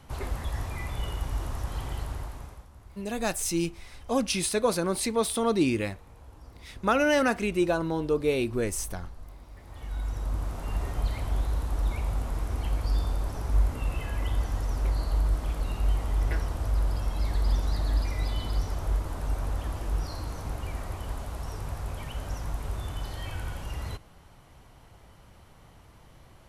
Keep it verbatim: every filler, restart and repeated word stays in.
Ragazzi, oggi queste cose non si possono dire. Ma non è una critica al mondo gay questa.